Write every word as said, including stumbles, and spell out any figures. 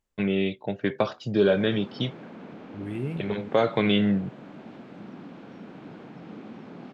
qu'on est, qu'on fait partie de la même équipe Oui. et non pas qu'on est une,